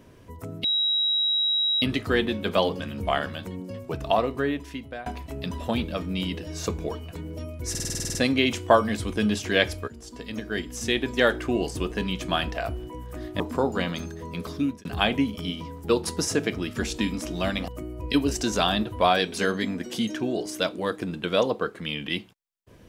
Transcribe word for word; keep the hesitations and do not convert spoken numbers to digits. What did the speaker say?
Integrated development environment with auto-graded feedback and point-of-need support. Cengage partners with industry experts to integrate state-of-the-art tools within each MindTap. And programming includes an I D E built specifically for students learning. It was designed by observing the key tools that work in the developer community